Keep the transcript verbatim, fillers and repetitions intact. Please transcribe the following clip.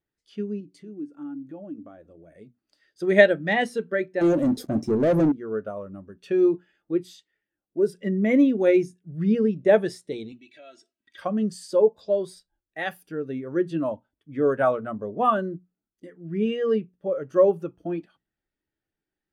Q E two is ongoing, by the way. So we had a massive breakdown in twenty eleven, Eurodollar number two, which was in many ways really devastating because coming so close after the original Eurodollar number one, it really put, drove the point